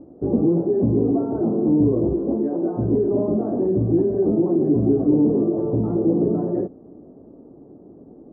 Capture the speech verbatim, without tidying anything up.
Você que vai à rua, que é da virona, tem que ser conhecido. A comida que